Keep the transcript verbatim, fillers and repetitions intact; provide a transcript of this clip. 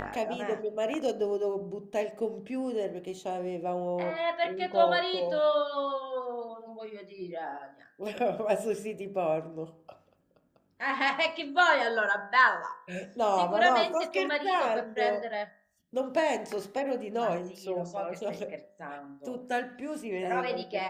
Cioè, non Capito? è... Mio marito ha dovuto buttare il computer perché aveva un, Eh, un perché tuo marito, coso non voglio dire niente. ma sui siti porno. Eh, che vuoi allora, bella? No, ma no, sto Sicuramente tuo marito per scherzando. prendere... Non penso, spero di no, Ma sì, lo so insomma. che stai Cioè, scherzando. tutt'al più si Però vede vedi che qualche...